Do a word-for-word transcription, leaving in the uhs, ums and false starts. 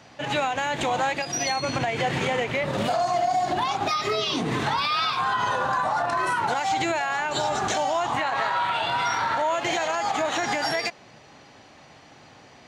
जो है ना चौदह अगस्त को यहाँ पर मनाई जाती है। देखे रश जो है वो बहुत ज़्यादा है, बहुत ही ज़्यादा जोशो जज्बे के